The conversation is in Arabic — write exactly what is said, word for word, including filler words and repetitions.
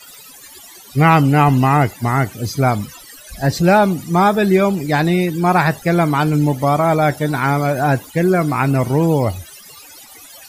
نعم نعم، معك معك اسلام. اسلام، ما باليوم يعني ما راح اتكلم عن المباراة، لكن اتكلم عن الروح.